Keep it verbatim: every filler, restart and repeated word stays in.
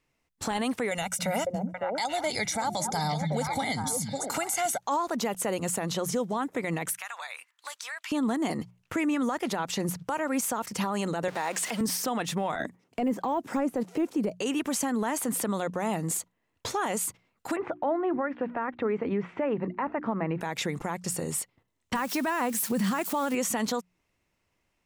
Planning for your next trip? Elevate your travel style with Quince. Quince has all the jet-setting essentials you'll want for your next getaway, like European linen, premium luggage options, buttery soft Italian leather bags, and so much more. And is all priced at fifty to eighty percent less than similar brands. Plus, Quince only works with factories that use safe and ethical manufacturing practices. Pack your bags with high-quality essentials.